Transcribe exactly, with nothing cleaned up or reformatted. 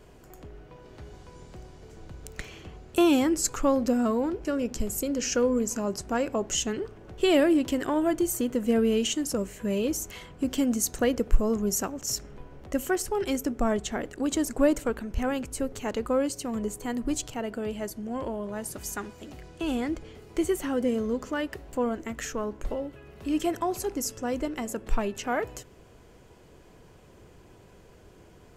And scroll down till you can see the show results by option. Here you can already see the variations of ways you can display the poll results. The first one is the bar chart, which is great for comparing two categories to understand which category has more or less of something. And this is how they look like for an actual poll. You can also display them as a pie chart.